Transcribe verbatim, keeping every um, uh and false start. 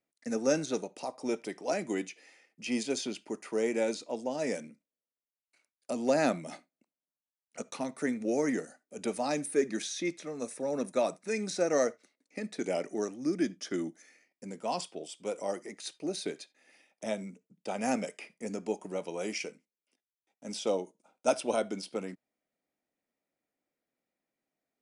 In the lens of apocalyptic language, Jesus is portrayed as a lion, a lamb, a conquering warrior, a divine figure seated on the throne of God, things that are hinted at or alluded to in the Gospels, but are explicit and dynamic in the book of Revelation. And so that's why I've been spending